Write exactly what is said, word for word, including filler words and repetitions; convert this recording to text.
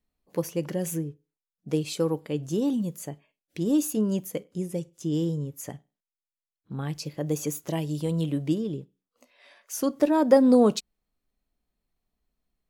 после грозы, да еще рукодельница, песенница и затейница. Мачеха да сестра ее не любили. С утра до ночи